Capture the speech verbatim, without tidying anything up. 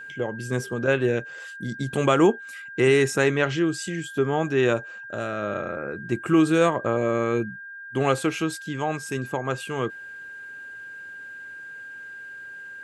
Leur business model est, heu, il il tombe à l'eau et ça a émergé aussi justement des, heu heu, des closers, heu, dont la seule chose qu'ils vendent, c'est une formation, heu